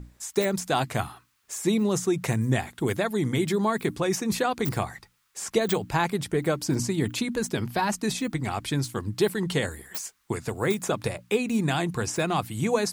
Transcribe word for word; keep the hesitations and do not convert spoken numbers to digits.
Stamps dot com. Seamlessly connect with every major marketplace and shopping cart. Schedule package pickups and see your cheapest and fastest shipping options from different carriers. With rates up to eighty-nine percent off U S